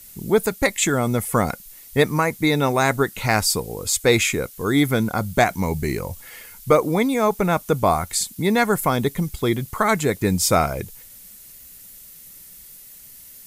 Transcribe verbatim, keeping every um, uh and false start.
with a picture on the front. It might be an elaborate castle, a spaceship, or even a Batmobile. But when you open up the box, you never find a completed project inside.